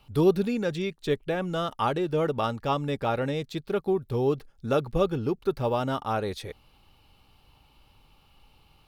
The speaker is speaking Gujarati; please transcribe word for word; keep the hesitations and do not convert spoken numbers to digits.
ધોધની નજીક ચેકડેમના આડેધડ બાંધકામને કારણે ચિત્રકૂટ ધોધ લગભગ લુપ્ત થવાના આરે છે.